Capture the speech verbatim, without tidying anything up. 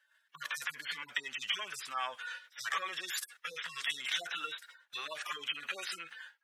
Before being to join us now, psychologist, personality catalyst, life coach, and person